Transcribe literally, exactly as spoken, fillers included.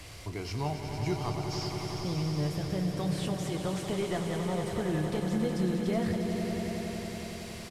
Engagement du Hamas. Et une certaine tension s'est installée dernièrement entre le cabinet de guerre